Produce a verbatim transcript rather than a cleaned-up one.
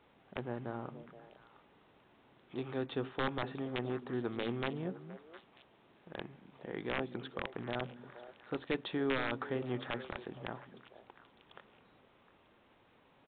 and then um, you can go to a full messaging menu through the main menu, and there you go, you can scroll up and down. So let's get to uh, create a new text message now.